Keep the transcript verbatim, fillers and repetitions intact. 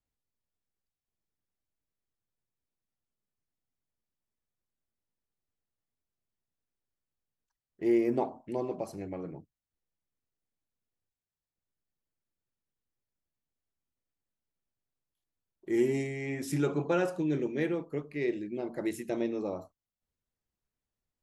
Eh, no, no, no pasa en el Mar de Muerto. Eh, si lo comparas con el Homero, creo que el- una cabecita menos abajo.